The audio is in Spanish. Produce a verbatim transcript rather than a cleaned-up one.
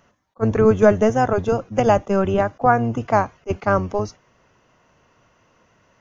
Contribuyó al desarrollo de la teoría cuántica de campos.